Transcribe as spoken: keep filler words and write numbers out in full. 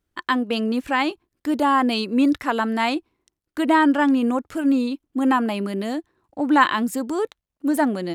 आं बेंकनिफ्राय गोदानै मिन्ट खालामनाय गोदान रांनि नटफोरनि मोनामनाय मोनो अब्ला आं जोबोद मोजां मोनो।